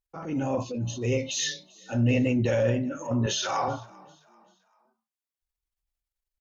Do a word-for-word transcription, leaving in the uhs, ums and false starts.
Tapping off in flakes and raining down on the south.